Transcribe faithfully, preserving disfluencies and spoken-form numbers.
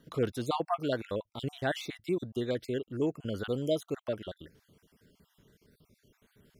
खर्च जावपाक लागलो आनी ह्या शेती उद्देगाचेर लोक नजरअंदाज करपाक लागले.